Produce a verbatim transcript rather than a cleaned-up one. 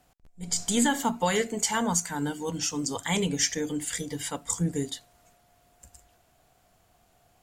Mit dieser verbeulten Thermoskanne wurden schon so einige Störenfriede verprügelt.